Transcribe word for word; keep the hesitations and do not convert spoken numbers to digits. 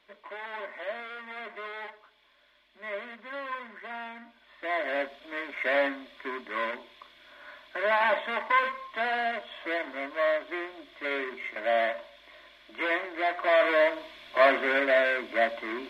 कोई है न दुख नहीं दूषण सहत mission tu dok rászokott szemem az intésre, gyenge karom az ölelgeti,